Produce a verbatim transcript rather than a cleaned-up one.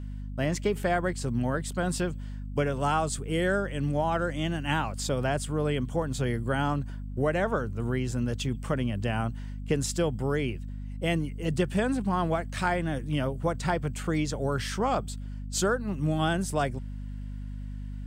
Landscape fabrics are more expensive, but it allows air and water in and out. So that's really important. So your ground, whatever the reason that you're putting it down, can still breathe. And it depends upon what kind of, you know, what type of trees or shrubs. Certain ones like